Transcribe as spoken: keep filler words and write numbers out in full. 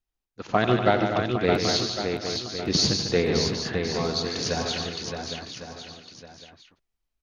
The final battle final base, base, distant days, was a disaster.